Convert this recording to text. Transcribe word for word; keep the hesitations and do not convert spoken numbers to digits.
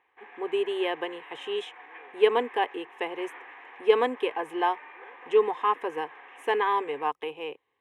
مدیریہ بنی حشیش یمن کا ایک فہرست یمن کے اضلاع جو محافظہ صنعاء میں واقع ہے۔